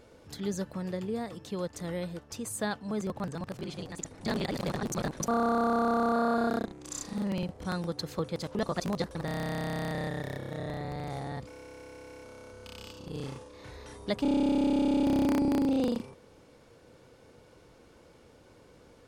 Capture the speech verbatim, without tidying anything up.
tuliweza kuandalia ikiwa tarehe tisa mwezi wa kwanza mwaka elfu mbili ishirini na sita. Mipango tofauti ya chakula kwa wakati mmoja. Lakini